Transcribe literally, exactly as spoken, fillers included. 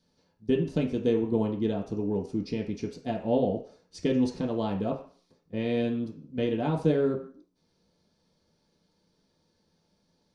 Didn't think that they were going to get out to the World Food Championships at all. Schedules kind of lined up and made it out there.